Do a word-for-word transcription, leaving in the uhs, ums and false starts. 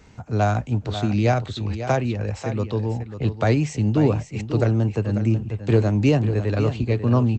la imposibilidad presupuestaria de hacerlo todo el país, sin duda, es totalmente entendible, pero también desde la lógica económica